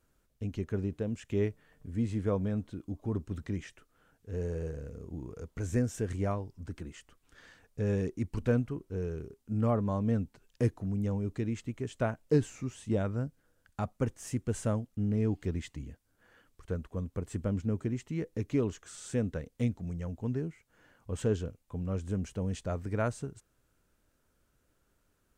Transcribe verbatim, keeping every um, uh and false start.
em que acreditamos que é visivelmente o corpo de Cristo, a presença real de Cristo. E, portanto, normalmente a comunhão eucarística está associada à participação na Eucaristia. Portanto, quando participamos na Eucaristia, aqueles que se sentem em comunhão com Deus, ou seja, como nós dizemos, estão em estado de graça,